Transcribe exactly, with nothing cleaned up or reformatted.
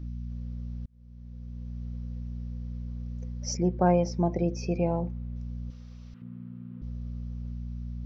Слепая смотреть сериал.